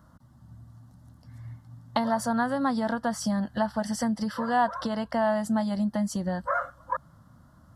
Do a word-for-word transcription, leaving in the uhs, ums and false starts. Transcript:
En las zonas de mayor rotación, la fuerza centrífuga adquiere cada vez mayor intensidad.